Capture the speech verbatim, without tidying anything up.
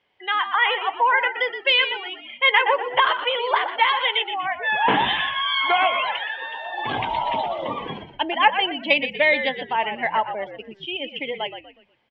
Not I am a part of this family, and I will not be left out anymore. No! I mean, I think Jane is very justified in her outburst because she is treated like